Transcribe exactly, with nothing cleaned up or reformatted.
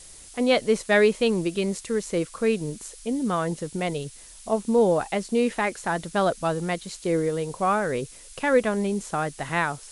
And yet this very thing begins to receive credence, in the minds of many, of more, as new facts are developed by the magisterial inquiry, carried on inside the House.